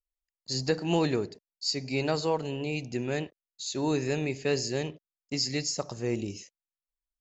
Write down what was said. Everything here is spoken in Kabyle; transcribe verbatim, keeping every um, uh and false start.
Zeddak Mulud, seg yinaẓuren-nni i yeddmen s wudem ifazen tizlit taqbaylit.